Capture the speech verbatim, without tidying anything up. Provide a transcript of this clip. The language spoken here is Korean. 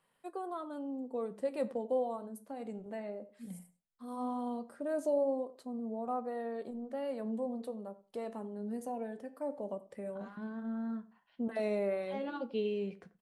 출근하는 걸 되게 버거워하는 스타일인데, 네. 아, 그래서 저는 워라밸인데 연봉은 좀 낮게 받는 회사를 택할 것 같아요. 아, 좀 네. 체력이 그